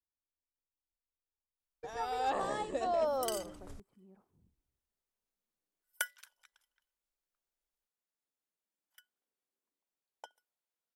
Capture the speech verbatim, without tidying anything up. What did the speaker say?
Хватит миру.